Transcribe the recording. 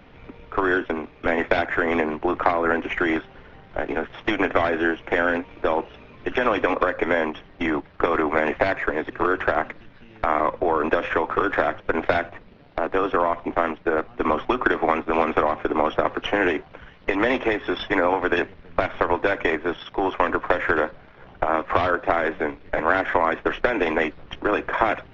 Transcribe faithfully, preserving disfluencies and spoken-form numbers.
careers in manufacturing and blue-collar industries, uh, you know, student advisors, parents, adults, they generally don't recommend you go to manufacturing as a career track uh, or industrial career tracks, but in fact, uh, those are oftentimes the, the most lucrative ones, the ones that offer the most opportunity. In many cases, you know, over the last several decades, as schools were under pressure to uh, prioritize and, and rationalize their spending, they really cut